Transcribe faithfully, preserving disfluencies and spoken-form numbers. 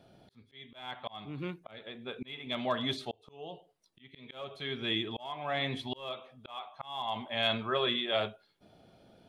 some feedback on mm-hmm. uh, the, needing a more useful tool, you can go to the long range look dot com and really uh,